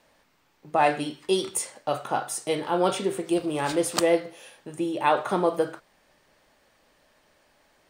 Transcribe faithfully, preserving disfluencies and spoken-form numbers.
by the Eight of Cups. And I want you to forgive me. I misread the outcome of the